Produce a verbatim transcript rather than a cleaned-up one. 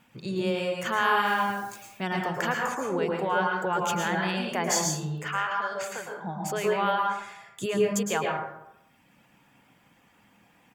伊个较原来讲较酷的歌歌曲安尼，应该是较好耍吼，所以我经即条。